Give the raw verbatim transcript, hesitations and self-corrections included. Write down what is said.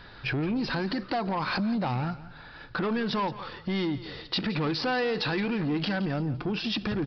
조용히 살겠다고 합니다. 그러면서 이 집회 결사의 자유를 얘기하면 보수 집회를